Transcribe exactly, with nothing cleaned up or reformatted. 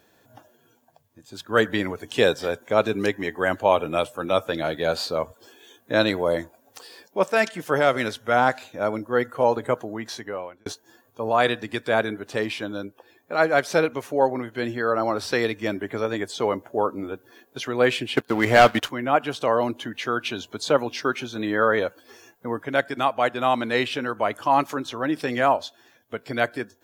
It's just great being with the kids. God didn't make me a grandpa to not for nothing, I guess. So anyway, well, thank you for having us back. Uh, when Greg called a couple weeks ago, and just delighted to get that invitation. And, and I, I've said it before when we've been here, and I want to say it again because I think it's so important that this relationship that we have between not just our own two churches, but several churches in the area, and we're connected not by denomination or by conference or anything else, but connected